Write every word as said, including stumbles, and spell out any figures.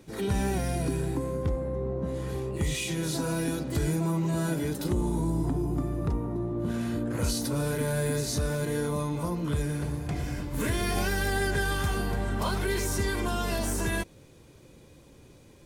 Исчезают дымом на ветру, растворяясь заревом во мгле. Время агрессивное.